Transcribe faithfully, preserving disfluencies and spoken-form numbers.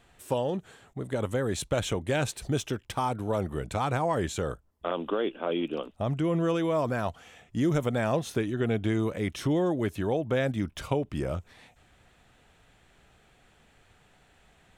Phone. We've got a very special guest, Mister Todd Rundgren. Todd, how are you, sir? I'm great. How are you doing? I'm doing really well. Now, you have announced that you're going to do a tour with your old band, Utopia.